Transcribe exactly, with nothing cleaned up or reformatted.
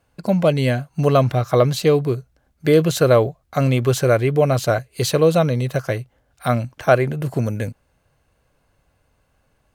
बे कम्पानिया मुलाम्फा खालामसेयावबो बे बोसोराव आंनि बोसोरारि ब'नासआ एसेल' जानायनि थाखाय आं थारैनो दुखु मोनदों।